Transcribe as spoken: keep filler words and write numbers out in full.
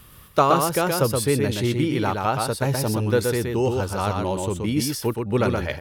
طاس کا سب سے نشیبی علاقہ سطح سمندر سے دو ہزار نو سو بیس فٹ بلند ہے۔